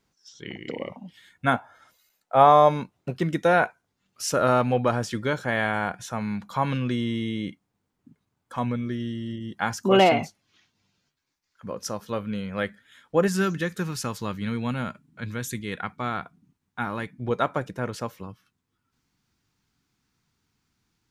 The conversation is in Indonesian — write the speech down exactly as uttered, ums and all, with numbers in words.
Sih. Betul. Nah, um, mungkin kita se uh, mau bahas juga kayak some commonly commonly asked Boleh. questions about self-love nih. Like, what is the objective of self-love? You know, we wanna investigate apa, uh, like buat apa kita harus self-love?